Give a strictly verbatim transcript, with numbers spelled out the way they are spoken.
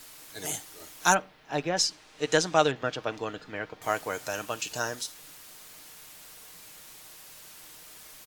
Anyway, I don't. I guess it doesn't bother me much if I'm going to Comerica Park, where I've been a bunch of times.